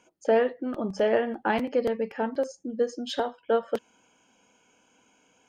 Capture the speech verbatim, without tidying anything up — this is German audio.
zählten und zählen einige der bekanntesten Wissenschaftler